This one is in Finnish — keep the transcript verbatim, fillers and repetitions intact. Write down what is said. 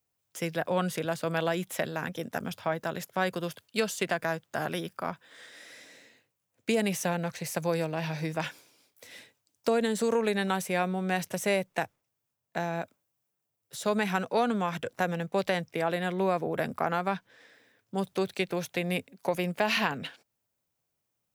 sillä on sillä somella itselläänkin tämmöistä haitallista vaikutusta, jos sitä käyttää liikaa. Pienissä annoksissa voi olla ihan hyvä. Toinen surullinen asia on mun mielestä se, että ää, somehan on mahd- tämmöinen potentiaalinen luovuuden kanava, mutta tutkitusti niin kovin vähän